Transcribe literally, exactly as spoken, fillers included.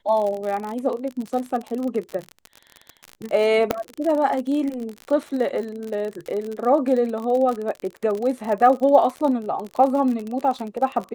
اه يعني عايزه اقول لك مسلسل حلو جدا. آه بعد كده بقى جه الطفل ال- الراجل اللي هو ج- اتجوزها ده، وهو اصلا اللي انقذها من الموت، عشان كده حبيت